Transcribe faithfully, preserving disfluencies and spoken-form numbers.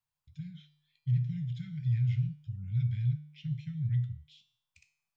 Il est producteur et agent pour le label Champion Records.